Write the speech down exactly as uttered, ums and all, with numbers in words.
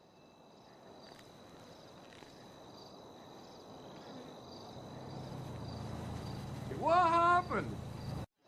What happened?